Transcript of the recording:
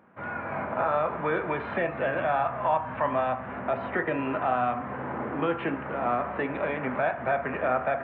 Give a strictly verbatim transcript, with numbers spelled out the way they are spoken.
Uh, we're, we're sent uh, off from a, a stricken uh, merchant uh, thing in Papua.